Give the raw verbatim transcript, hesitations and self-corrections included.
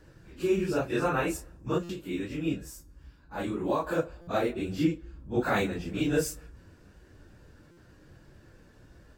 Queijos artesanais, Mantiqueira de Minas. Ayuruoca, Baependi, Bocaina de Minas,